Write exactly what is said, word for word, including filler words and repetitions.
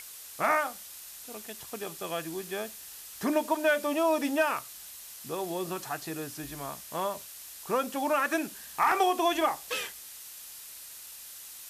아? 저렇게 철이 없어가지고 이제 등록금 낼 돈이 어딨냐? 너 원서 자체를 쓰지 마. 어? 그런 쪽으로는 하여튼 아무것도 거지 마.